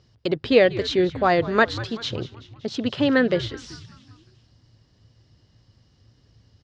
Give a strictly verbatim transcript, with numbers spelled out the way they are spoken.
It appeared that she required much teaching, and she became ambitious.